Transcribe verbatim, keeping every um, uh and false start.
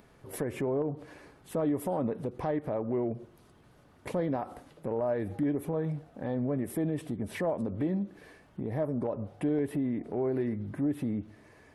fresh oil. So you'll find that the paper will clean up the lathe beautifully, and when you're finished you can throw it in the bin. You haven't got dirty, oily, gritty